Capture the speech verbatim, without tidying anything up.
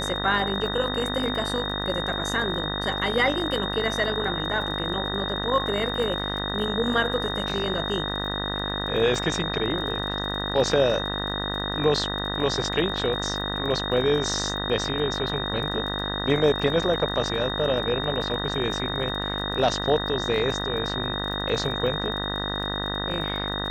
separen. Yo creo que este es el caso que te está pasando. O sea, hay alguien que nos quiere hacer alguna maldad, porque no, no te puedo creer que ningún Marco te esté escribiendo a ti. Es que es increíble. O sea, los, los screenshots los puedes decir, eso es un cuento. Dime, ¿tienes la capacidad para verme a los ojos y decirme las fotos de esto es un, es un cuento? Eh,